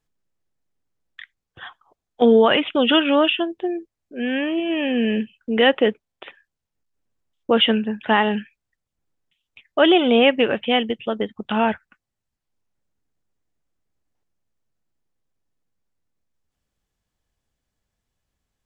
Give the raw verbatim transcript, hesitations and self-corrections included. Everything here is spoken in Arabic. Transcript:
هو اسمه جورج واشنطن. امم جاتت. واشنطن فعلا. قولي اللي هي بيبقى فيها البيت الابيض كنت هعرف.